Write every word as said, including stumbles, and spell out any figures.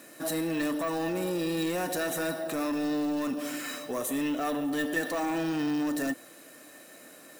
لقوم يتفكرون وفي الأرض قطع متجاورات